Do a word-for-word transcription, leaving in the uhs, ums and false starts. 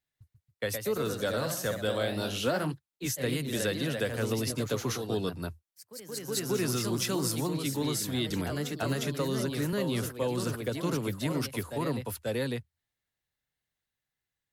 Костер разгорался, обдавая нас жаром, и стоять без одежды оказалось не так уж холодно. Вскоре зазвучал звонкий голос ведьмы. Она читала заклинание, в паузах которого девушки хором повторяли